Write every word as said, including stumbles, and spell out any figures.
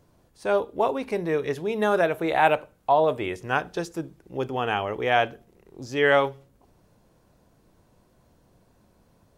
So what we can do is we know that if we add up all of these, not just the, with one hour, we add zero,